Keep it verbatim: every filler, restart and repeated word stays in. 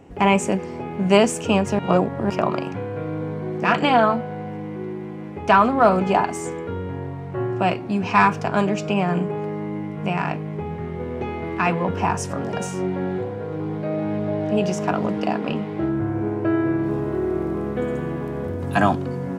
And I said, this cancer will kill me. Not now. Down the road, yes. But you have to understand that I will pass from this. He just kind of looked at me. I don't